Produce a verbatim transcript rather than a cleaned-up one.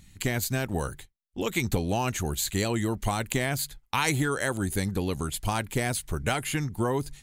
Podcast Network. Looking to launch or scale your podcast? I Hear Everything delivers podcast production, growth,